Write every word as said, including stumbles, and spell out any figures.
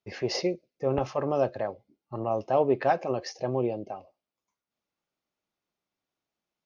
L'edifici té una forma de creu, amb l'altar ubicat a l'extrem oriental.